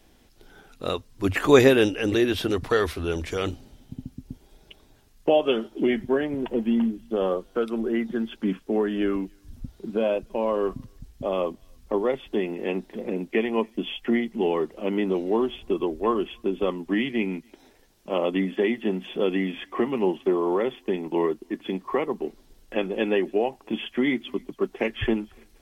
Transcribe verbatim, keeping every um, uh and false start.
Uh, would you go ahead and, and lead us in a prayer for them, John? Father, we bring these uh, federal agents before you that are uh, arresting and and getting off the street, Lord. I mean, the worst of the worst. As I'm reading uh, these agents, uh, these criminals they're arresting, Lord, it's incredible. And and they walk the streets with the protection